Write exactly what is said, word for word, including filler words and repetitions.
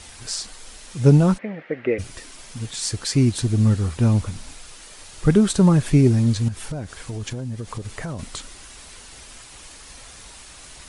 The knocking at the gate, which succeeds to the murder of Duncan, produced in my feelings an effect for which I never could account.